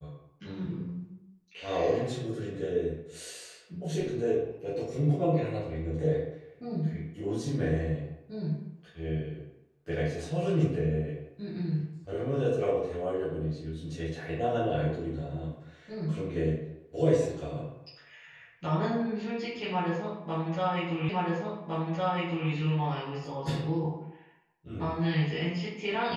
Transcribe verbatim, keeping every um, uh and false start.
음. 아 어린 친구들인데 혹시 근데 내가 또 궁금한 게 하나 더 있는데 음. 그 요즘에 음. 그 내가 이제 서른인데 음음. 젊은 애들하고 대화하려면 이제 요즘 제일 잘 나가는 아이돌이나 음. 그런 게 뭐가 있을까? 나는 솔직히 말해서 남자 아이돌 말해서 남자 아이돌 위주로만 알고 있어 가지고 음. 나는 이제 엔시티랑